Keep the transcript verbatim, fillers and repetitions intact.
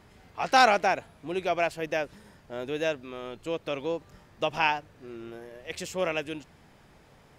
हतार हतार मुलुकी अपराध संहिता दुई हजार चौहत्तरको दफा एक सय सोह्रलाई जुन